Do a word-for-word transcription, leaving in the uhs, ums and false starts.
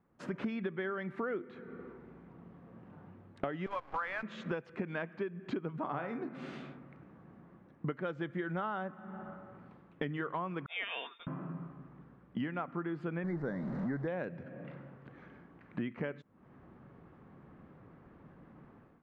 That's the key to bearing fruit. Are you a branch that's connected to the vine? Because if you're not, and you're on the ground, you're not producing anything. You're dead. Do you catch